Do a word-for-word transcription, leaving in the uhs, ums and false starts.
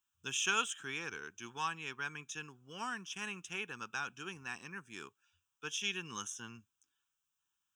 The show's creator, Duwanye Remington, warned Channing Tatum about doing that interview, but she didn't listen.